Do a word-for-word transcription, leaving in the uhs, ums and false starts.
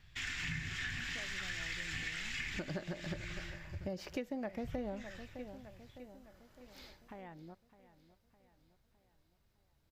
그냥 쉽게 생각했어요. 하얀 너.